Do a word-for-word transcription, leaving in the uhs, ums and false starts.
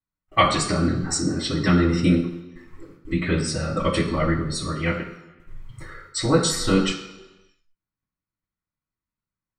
I've just done it, hasn't actually done anything because uh, the object library was already open. So let's search